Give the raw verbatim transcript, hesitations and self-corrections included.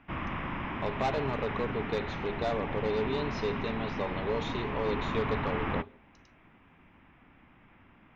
El pare no recordo què explicava, però devien ser temes del negoci o d'acció catòlica.